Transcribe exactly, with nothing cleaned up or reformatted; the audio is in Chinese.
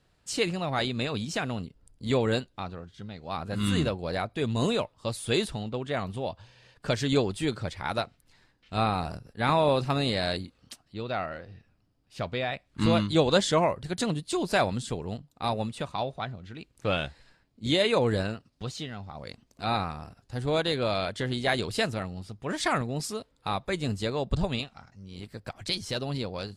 窃听的怀疑没有一项证据。有人啊，就是指美国啊，在自己的国家对盟友和随从都这样做，可是有据可查的啊。然后他们也有点小悲哀，说有的时候这个证据就在我们手中啊，我们却毫无还手之力。对，也有人不信任华为啊，他说这个这是一家有限责任公司，不是上市公司啊，背景结构不透明啊，你搞这些东西我